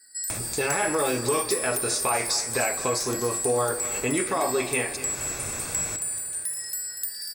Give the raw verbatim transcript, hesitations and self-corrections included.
And I hadn't really looked at the spikes that closely before, and you probably can't